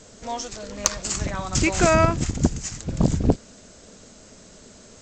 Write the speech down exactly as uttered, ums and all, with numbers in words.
Може да не е озаряла напълно. Тика!